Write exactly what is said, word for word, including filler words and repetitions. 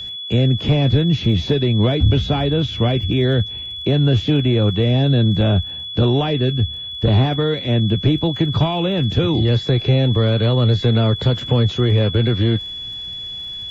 in Canton. She's sitting right beside us, right here in the studio, Dan, and uh, delighted to have her, and people can call in, too. Yes, they can, Brad. Ellen is in our Touch Points Rehab interview.